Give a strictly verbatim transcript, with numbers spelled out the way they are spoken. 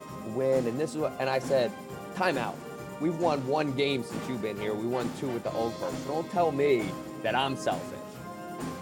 win. And this is what, and I said, timeout. We've won one game since you've been here. We won two with the old coach. Don't tell me that I'm selfish.